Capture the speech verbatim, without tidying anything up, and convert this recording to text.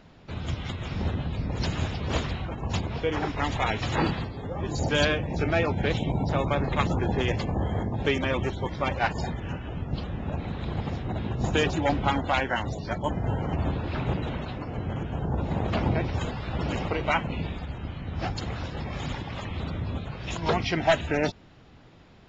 thirty-one pound five. It's, uh, it's a male fish, you can tell by the claspers here. The female just looks like that. It's thirty-one pound five ounces, that one. Okay, let's put it back. Launch them head first.